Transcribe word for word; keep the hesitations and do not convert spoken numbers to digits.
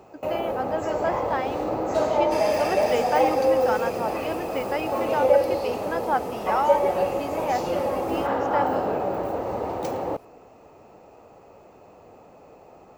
से अगर मेरे पास टाइम मशीन होती तो मैं त्रेता युग में जाना चाहती और मैं त्रेता युग में जा कर के देखना चाहती यार चीज़ें कैसी होती थी उस टाइम।